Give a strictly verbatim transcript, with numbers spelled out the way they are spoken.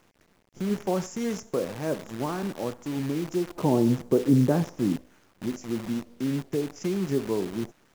He foresees perhaps one or two major coins per industry, which will be interchangeable with